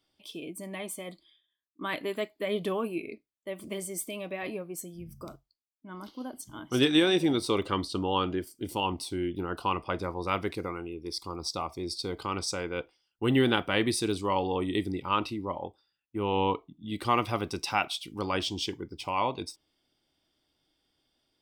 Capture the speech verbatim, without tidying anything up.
kids, and they said, "My, they they, they adore you. They've, there's this thing about you. Obviously, you've got." And I'm like, "Well, that's nice." Well, the, the only thing that sort of comes to mind, if if I'm to, you know, kind of play devil's advocate on any of this kind of stuff, is to kind of say that when you're in that babysitter's role, or you, even the auntie role, you're you kind of have a detached relationship with the child. It's